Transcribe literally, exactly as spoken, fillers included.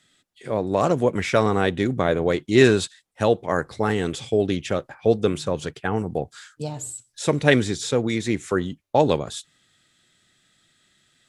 You know, a lot of what Michelle and I do, by the way, is help our clients hold each other, hold themselves accountable. Yes. Sometimes it's so easy for all of us